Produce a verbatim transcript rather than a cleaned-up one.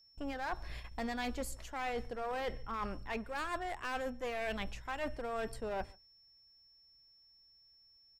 it up, and then I just try to throw it. Um, I grab it out of there and I try to throw it to a